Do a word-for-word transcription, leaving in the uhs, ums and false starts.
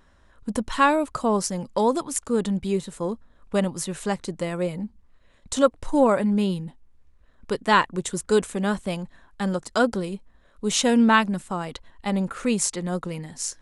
with the power of causing all that was good and beautiful, when it was reflected therein, to look poor and mean. But that which was good for nothing and looked ugly was shown magnified and increased in ugliness.